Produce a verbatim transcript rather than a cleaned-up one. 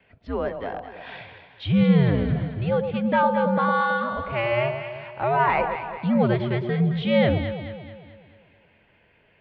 做的 June， 你有听到了吗 ？OK，All right， 英文的学生 June。